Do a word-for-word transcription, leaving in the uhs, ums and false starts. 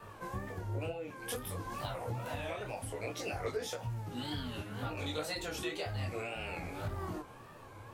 思いつつ、なるほどね。まあでもそのうちなるでしょ。うん、まあ国が成長していけばね。うん。